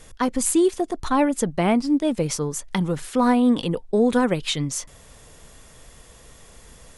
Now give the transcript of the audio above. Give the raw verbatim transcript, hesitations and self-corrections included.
I perceived that the pirates abandoned their vessels and were flying in all directions.